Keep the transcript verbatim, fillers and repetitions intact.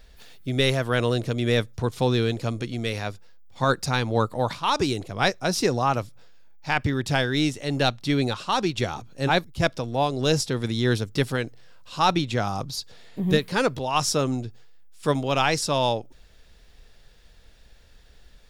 You may have rental income, you may have portfolio income, but you may have part-time work or hobby income. I, I see a lot of happy retirees end up doing a hobby job. And I've kept a long list over the years of different hobby jobs mm-hmm. that kind of blossomed from what I saw.